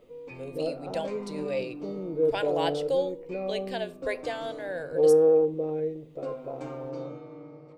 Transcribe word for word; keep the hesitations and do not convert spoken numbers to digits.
movie. We don't do a chronological, like, kind of breakdown or, or just